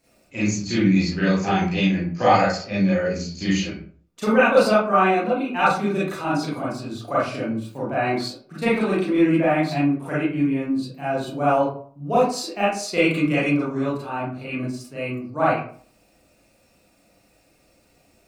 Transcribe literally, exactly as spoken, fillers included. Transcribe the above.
instituting these real-time payment products in their institution. To wrap us up, Ryan, let me ask you the consequences questions for banks, particularly community banks and credit unions as well. What's at stake in getting the real-time payments thing right?